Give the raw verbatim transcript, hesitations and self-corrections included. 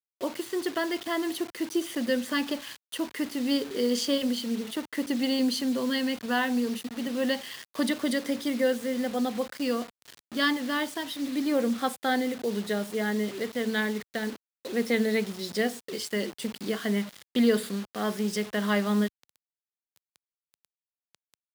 O kısınca ben de kendimi çok kötü hissediyorum. Sanki çok kötü bir şeymişim gibi, çok kötü biriymişim de ona emek vermiyormuşum. Bir de böyle koca koca tekir gözleriyle bana bakıyor. Yani versem şimdi biliyorum hastanelik olacağız. Yani veterinerlikten veterinere gideceğiz. İşte çünkü hani biliyorsun bazı yiyecekler hayvanlar